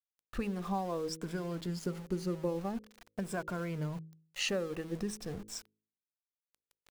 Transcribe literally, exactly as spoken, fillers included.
Between the hollows the villages of Bezobova and Zakharino showed in the distance.